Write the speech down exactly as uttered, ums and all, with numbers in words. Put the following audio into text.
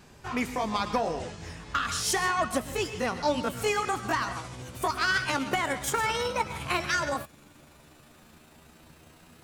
Me from my goal. I shall defeat them on the field of battle, for I am better trained and I will